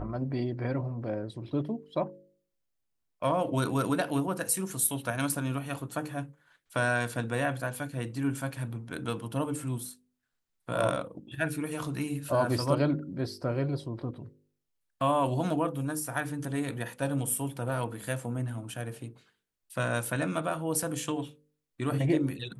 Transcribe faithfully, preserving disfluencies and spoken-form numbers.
عمال بيبهرهم بسلطته، صح؟ اه و- و- ولا وهو تأثيره في السلطة، يعني مثلا يروح ياخد فاكهة، ف... فالبياع بتاع الفاكهة يديله الفاكهة ب... ب... بتراب الفلوس، اه فمش عارف يروح ياخد ايه، ف... اه بيستغل فبرضه بيستغل سلطته. اه. وهم برضه الناس عارف انت ليه بيحترموا السلطة بقى وبيخافوا منها ومش عارف ايه. ف... فلما بقى هو ساب الشغل يروح انا يجيب جه